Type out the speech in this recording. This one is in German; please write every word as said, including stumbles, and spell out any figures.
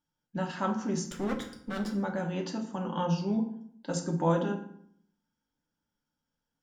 Nach Humphreys Tod nannte Margarete von Anjou das Gebäude